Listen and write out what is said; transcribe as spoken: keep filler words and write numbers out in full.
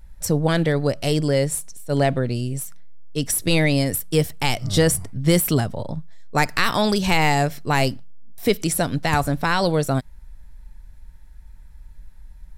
to wonder what A-list celebrities experience if at just this level. Like, I only have like fifty something thousand followers on